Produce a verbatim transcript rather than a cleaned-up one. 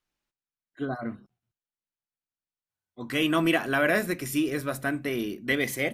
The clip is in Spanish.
Claro. Ok, no, mira, la verdad es de que sí, es bastante, debe ser.